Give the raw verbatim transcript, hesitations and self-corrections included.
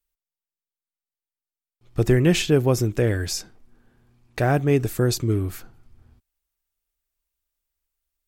But their initiative wasn't theirs. God made the first move.